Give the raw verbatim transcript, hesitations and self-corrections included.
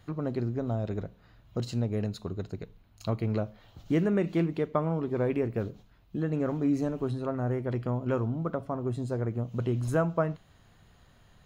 பண்ணிக்கிறதுக்கு நான் இருக்கிறேன், ஒரு சின்ன கைடன்ஸ் கொடுக்கறதுக்கு. ஓகேங்களா? எந்தமாரி கேள்வி கேட்பாங்கன்னு உங்களுக்கு ஒரு ஐடியா இருக்காது. இல்லை நீங்கள் ரொம்ப ஈஸியான கொஷின்ஸ்லாம் நிறைய கிடைக்கும், இல்லை ரொம்ப டஃப்பான கொஷின்ஸாக கிடைக்கும். But exam point